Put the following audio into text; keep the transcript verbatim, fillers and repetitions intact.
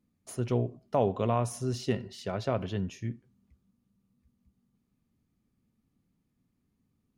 斯州道格拉斯县辖下的镇区。